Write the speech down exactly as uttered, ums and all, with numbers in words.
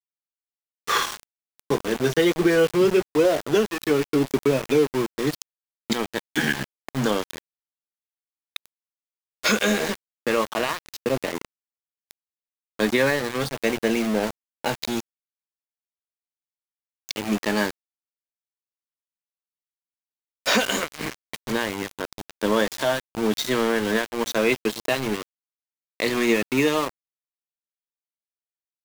Pô, não sei como era toda temporada. Não sei se eu estou temporada por vez. No sé. No lo sé. Pero ojalá, espero que haya. Pero quiero ver de nuevo esa carita linda aquí en mi canal. Ay, Dios, te voy a estar muchísimo menos. Ya como sabéis, pues este anime es muy divertido.